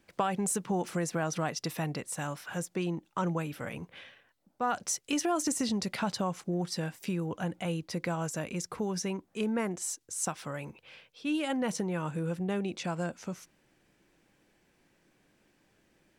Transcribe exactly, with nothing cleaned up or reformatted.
Biden's support for Israel's right to defend itself has been unwavering. But Israel's decision to cut off water, fuel and aid to Gaza is causing immense suffering. He and Netanyahu have known each other for